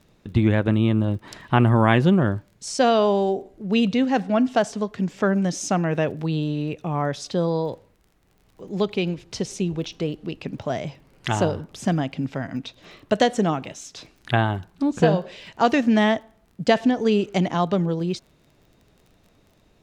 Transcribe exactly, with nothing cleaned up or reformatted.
Do you have any in the on the horizon, or? So we do have one festival confirmed this summer that we are still looking to see which date we can play. Ah. So semi-confirmed, but that's in August. Ah, okay. So other than that, definitely an album release.